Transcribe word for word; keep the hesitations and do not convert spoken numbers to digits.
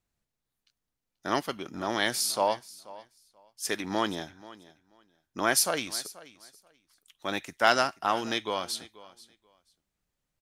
Não, Fabio, não é só cerimônia. Não é só isso. Conectada ao negócio.